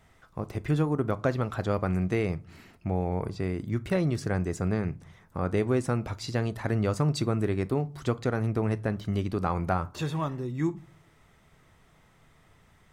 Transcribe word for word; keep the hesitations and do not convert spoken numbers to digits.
어, 대표적으로 몇 가지만 가져와 봤는데 뭐 이제 유피아이 뉴스라는 데서는 어, 내부에선 박 시장이 다른 여성 직원들에게도 부적절한 행동을 했다는 뒷얘기도 나온다. 죄송한데 유